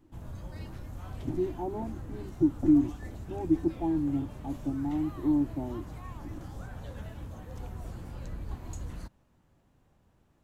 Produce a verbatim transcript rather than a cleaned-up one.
They alone seem to feel no disappointment at the man's oversight.